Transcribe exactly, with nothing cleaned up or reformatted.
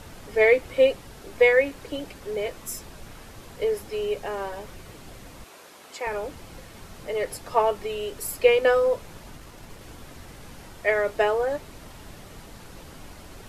Very Pink, Very Pink Knits is the uh, channel, and it's called the Skeino Arabella